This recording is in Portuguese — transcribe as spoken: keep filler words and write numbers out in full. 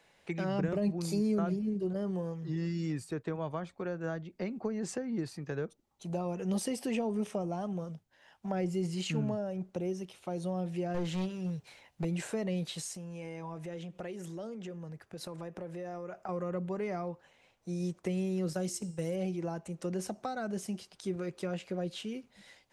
Aquele Ah, branco bonito, branquinho, sabe? lindo, né, mano? Isso, eu tenho uma vasta curiosidade em conhecer isso, entendeu? Que da hora. Não sei se tu já ouviu falar, mano, mas existe Hum. uma empresa que faz uma viagem bem diferente, assim, é uma viagem pra Islândia, mano, que o pessoal vai pra ver a aura- a aurora boreal. E tem os icebergs lá, tem toda essa parada, assim, que, que, vai- que eu acho que vai te,